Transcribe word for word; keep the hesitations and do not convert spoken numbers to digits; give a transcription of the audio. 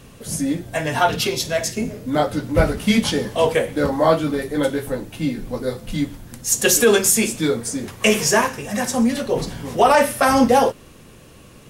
C. And then how to change the next key? Not to not the key change. Okay. They'll modulate in a different key, but they'll keep. They're still in C. Still in C. Exactly, and that's how music goes. What I found out